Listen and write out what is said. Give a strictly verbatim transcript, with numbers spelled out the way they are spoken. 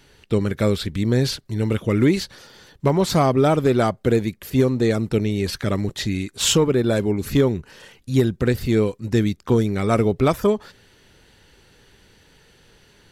Mercados y Pymes. Mi nombre es Juan Luis. Vamos a hablar de la predicción de Anthony Scaramucci sobre la evolución y el precio de Bitcoin a largo plazo.